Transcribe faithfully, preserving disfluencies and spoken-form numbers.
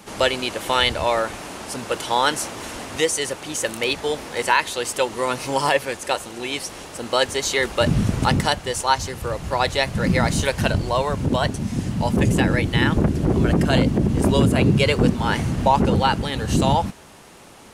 Buddy need to find are some batons. This is a piece of maple. It's actually still growing live. It's got some leaves, some buds this year, but I cut this last year for a project right here. I should have cut it lower, but I'll fix that right now. I'm gonna cut it as low as I can get it with my Bahco Laplander saw.